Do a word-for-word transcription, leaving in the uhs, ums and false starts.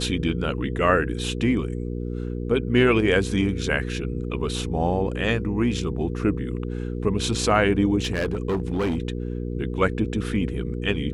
he did not regard as stealing, but merely as the exaction of a small and reasonable tribute from a society which had of late neglected to feed him any